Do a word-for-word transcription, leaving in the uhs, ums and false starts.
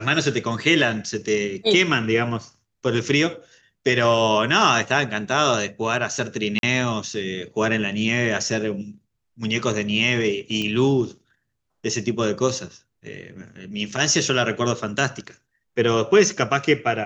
manos se te congelan, se te sí. queman, digamos, por el frío. Pero no, estaba encantado de jugar, hacer trineos, eh, jugar en la nieve, hacer un, muñecos de nieve y luz, ese tipo de cosas. Eh, mi infancia yo la recuerdo fantástica. Pero después capaz que para